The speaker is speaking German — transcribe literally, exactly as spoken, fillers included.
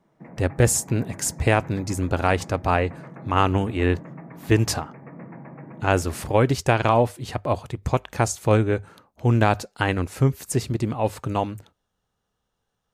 der besten Experten in diesem Bereich dabei, Manuel Winter. Also freu dich darauf. Ich habe auch die Podcast-Folge hunderteinundfünfzig mit ihm aufgenommen.